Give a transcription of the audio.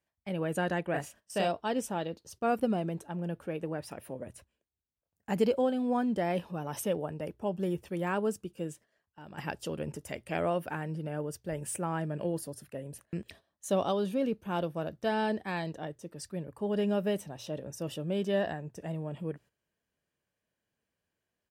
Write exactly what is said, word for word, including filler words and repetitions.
Anyways, I digress. Yes. So I decided, spur of the moment, I'm going to create the website for it. I did it all in one day. Well, I say one day, probably three hours because um, I had children to take care of and, you know, I was playing slime and all sorts of games. So I was really proud of what I'd done, and I took a screen recording of it and I shared it on social media, and to anyone who would